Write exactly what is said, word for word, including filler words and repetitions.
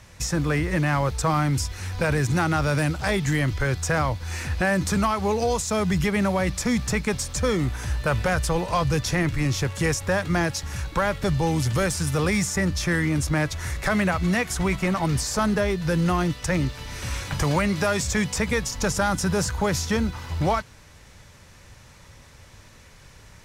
Recently in our times, that is none other than Adrian Pertel. And tonight we'll also be giving away two tickets to the Battle of the Championship. Yes, that match, Bradford Bulls versus the Leeds Centurions match, coming up next weekend on Sunday the nineteenth. To win those two tickets, just answer this question: what